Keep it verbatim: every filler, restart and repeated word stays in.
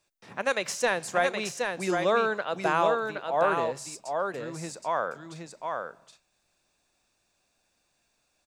And that makes sense, right? That makes we sense, we right? learn we, about, we learn the, about artist the artist through his art. Through his art.